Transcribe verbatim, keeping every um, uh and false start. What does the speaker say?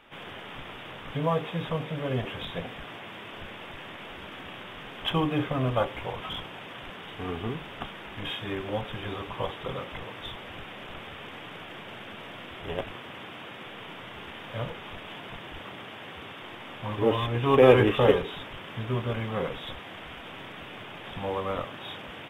you might see something very interesting. Two different electrodes. Mm-hmm. You see voltages across the electrodes. Yeah. Yeah. Well, we do the reverse. We do the reverse. Small amounts.